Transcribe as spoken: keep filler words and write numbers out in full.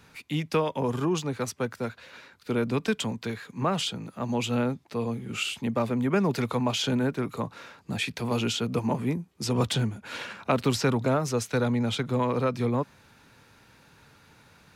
I to o różnych aspektach, które dotyczą tych maszyn, a może to już niebawem nie będą tylko maszyny, tylko nasi towarzysze domowi. Zobaczymy. Artur Seruga za sterami naszego radiolotu.